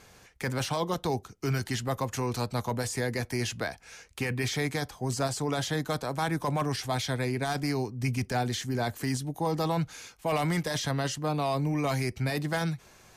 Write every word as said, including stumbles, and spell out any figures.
Kedves hallgatók, önök is bekapcsolódhatnak a beszélgetésbe. Kérdéseiket, hozzászólásaikat várjuk a Marosvásárhelyi Rádió Digitális Világ Facebook oldalon, valamint es em es-ben a nulla hét negyven